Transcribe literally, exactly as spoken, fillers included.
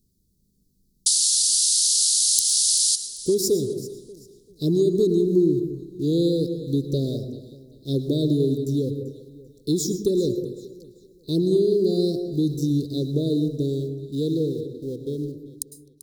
Kosa ami ebenimu ye beta agbali idio isutele ami nga bedi agba ida yele wabemu.